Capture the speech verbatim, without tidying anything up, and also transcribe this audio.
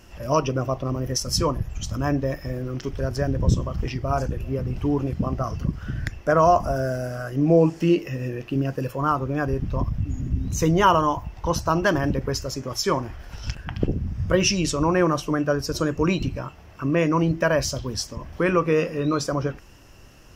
Eh, oggi abbiamo fatto una manifestazione, giustamente eh, non tutte le aziende possono partecipare per via dei turni e quant'altro, però eh, in molti, eh, chi mi ha telefonato, chi mi ha detto, segnalano costantemente questa situazione. Preciso, non è una strumentalizzazione politica, a me non interessa questo, quello che noi stiamo cercando